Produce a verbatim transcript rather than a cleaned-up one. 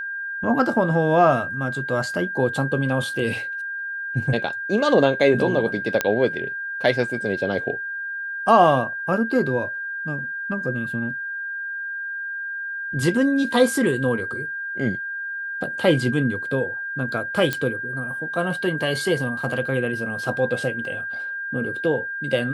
もう片方の方は、まあちょっと明日以降ちゃんと見直して、なんか、今の段階でどんなどうなる。こと言ってたか覚えてる？会社説明じゃない方。ああ、ある程度は、な、なんかね、その、自分に対する能力、うん。た対自分力と、なんか対人力、なんか他の人に対してその働きかけたり、そのサポートしたりみたいな能力と、みたいな